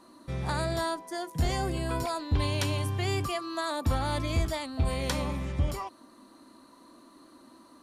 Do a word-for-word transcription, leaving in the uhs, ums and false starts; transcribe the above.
I love to feel you on me, speaking my body language.